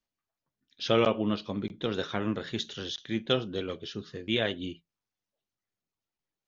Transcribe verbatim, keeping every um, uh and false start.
Sólo algunos convictos dejaron registros escritos de lo que sucedía allí.